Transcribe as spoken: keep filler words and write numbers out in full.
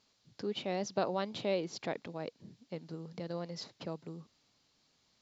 two chairs but one chair is striped white and blue the other one is pure blue